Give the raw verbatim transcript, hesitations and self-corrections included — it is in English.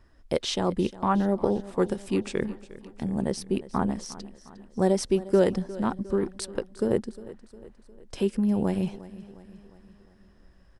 It shall be honorable for the future, and let us be honest. Let us be good, not brutes, but good. Take me away.